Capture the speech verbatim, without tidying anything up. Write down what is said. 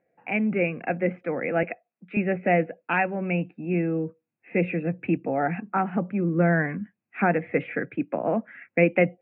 ending of this story. Like Jesus says, I will make you fishers of people, or I'll help you learn how to fish for people, right? That